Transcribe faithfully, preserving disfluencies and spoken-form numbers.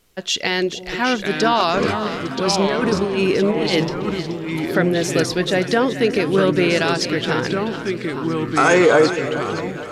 And Power of the Dog was notably omitted from this list, which I don't think it will be at Oscar time. I, I